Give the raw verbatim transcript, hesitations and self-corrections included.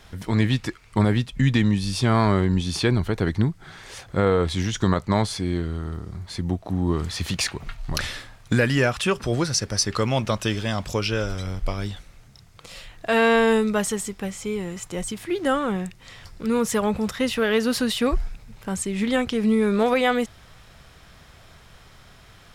On, est vite, on a vite eu des musiciens et musiciennes en fait avec nous. Euh, c'est juste que maintenant c'est, euh, c'est beaucoup, euh, c'est fixe quoi. Voilà. Lali et Arthur, pour vous, ça s'est passé comment d'intégrer un projet euh, pareil ? euh, bah, Ça s'est passé, euh, c'était assez fluide. Hein. Nous, on s'est rencontrés sur les réseaux sociaux. Enfin, c'est Julien qui est venu m'envoyer un message.